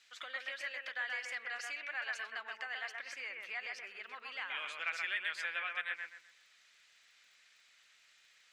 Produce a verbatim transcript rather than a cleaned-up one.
Los colegios electorales en Brasil para la segunda vuelta de las presidenciales. Guillermo Vila. Los brasileños se debaten en...